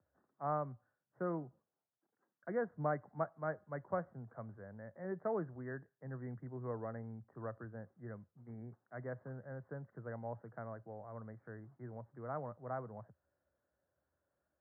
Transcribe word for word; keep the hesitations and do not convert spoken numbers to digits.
Um, so I guess my, my, my, my question comes in, and it's always weird interviewing people who are running to represent, you know, me, I guess, in, in a sense, because like, I'm also kind of like, well, I want to make sure he wants to do what I want, what I would want him.